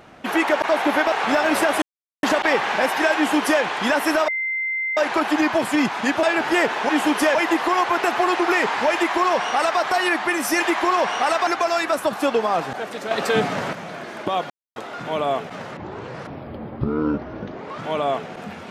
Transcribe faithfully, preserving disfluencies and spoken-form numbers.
Ce que fait Bas, il a réussi à s'échapper. Est-ce qu'il a du soutien? Il a ses avantages. Il continue, il poursuit. Il pourrait le pied. Du soutien. Wayne Nicolo peut-être pour le doubler. Wayne Nicolo à la bataille avec Pellissier. Nicolo à la balle, le ballon, il va sortir, dommage. Bam. Voilà. Voilà.